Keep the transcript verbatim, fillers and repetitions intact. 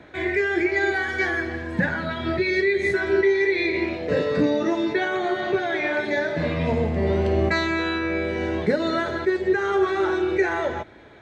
Kehilangan dalam diri sendiri, terkurung dalam bayanganmu. Gelap ketawa engkau